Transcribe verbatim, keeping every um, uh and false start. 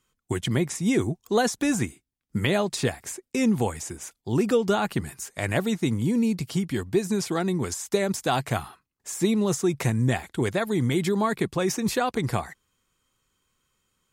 which makes you less busy. Mail checks, invoices, legal documents, and everything you need to keep your business running with Stamps dot com. Seamlessly connect with every major marketplace and shopping cart.